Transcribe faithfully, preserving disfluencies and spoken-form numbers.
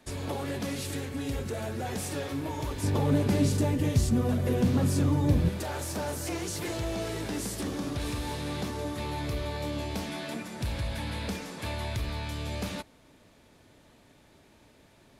Ohne dich fehlt mir der letzte Mut. Ohne dich denk ich nur immer zu. Das, was ich will, bist du.